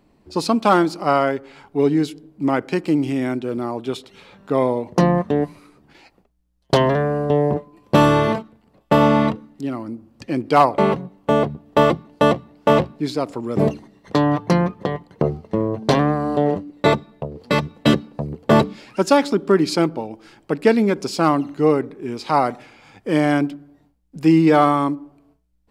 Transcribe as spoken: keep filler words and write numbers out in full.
So sometimes I will use my picking hand and I'll just go, you know, in, in doubt. Use that for rhythm. It's actually pretty simple, but getting it to sound good is hard. And the um,